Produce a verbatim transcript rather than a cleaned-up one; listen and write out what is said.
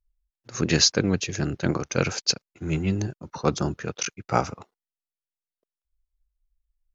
Dwudziestego dziewiątego czerwca imieniny obchodzą Piotr i Paweł.